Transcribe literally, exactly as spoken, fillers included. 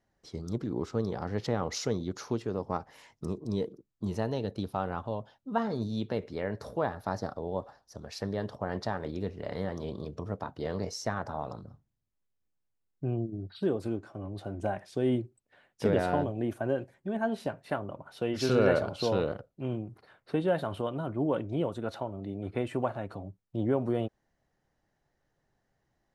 天，你比如说，你要是这样瞬移出去的话，你你你在那个地方，然后万一被别人突然发现，哦，怎么身边突然站了一个人呀？你你不是把别人给吓到了吗？嗯，是有这个可能存在，所以这个超对啊，能力，反正因为它是想象的嘛，所以就是在是想说，是，嗯，所以就在想说，那如果你有这个超能力，你可以去外太空，你愿不愿意？